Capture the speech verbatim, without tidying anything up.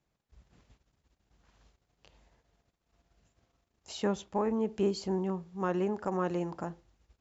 все спой мне песню малинка малинка